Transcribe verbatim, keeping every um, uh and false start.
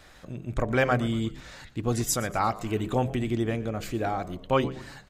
un problema di, di posizione tattica, di compiti che gli vengono affidati. Poi